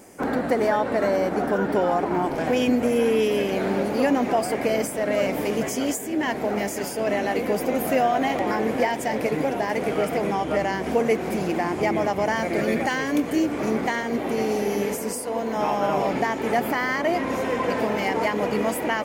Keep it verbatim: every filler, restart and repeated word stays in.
Tutte le opere di contorno, quindi io non posso che essere felicissima come assessore alla ricostruzione, ma mi piace anche ricordare che questa è un'opera collettiva. Abbiamo lavorato in tanti, in tanti si sono dati da fare e come abbiamo dimostrato